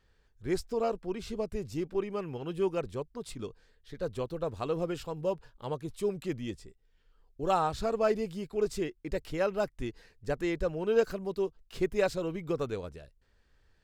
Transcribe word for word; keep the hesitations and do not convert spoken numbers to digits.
রেস্তোরাঁর পরিষেবাতে যে পরিমাণ মনোযোগ আর যত্ন ছিল সেটা যতটা ভালোভাবে সম্ভব আমাকে চমকে দিয়েছে। ওরা আশার বাইরে গিয়ে করেছে এটা খেয়াল রাখতে যাতে এটা মনে রাখার মতো খেতে আসার অভিজ্ঞতা দেওয়া যায়।